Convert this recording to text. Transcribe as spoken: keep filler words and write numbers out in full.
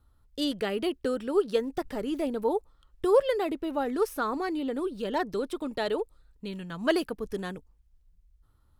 ఈ గైడెడ్ టూర్లు ఎంత ఖరీదైనవో, టూర్లు నడిపేవాళ్ళు సామాన్యులను ఎలా దోచుకుంటారో నేను నమ్మలేకపోతున్నాను.